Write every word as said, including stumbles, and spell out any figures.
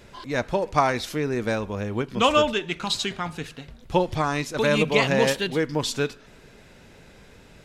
Yeah, pork pie is freely available here with mustard. No, no, they, they cost two pounds fifty. Pork pies available here mustard. with mustard.